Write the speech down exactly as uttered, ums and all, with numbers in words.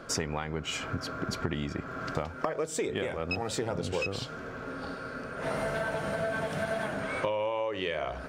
same language. It's, it's pretty easy. So. All right, let's see it. Yeah, yeah. I want to see how this works. Sure. Oh, yeah.